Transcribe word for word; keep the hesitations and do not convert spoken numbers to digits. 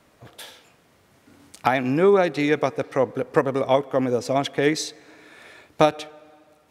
I have no idea about the prob- probable outcome of the Assange case, but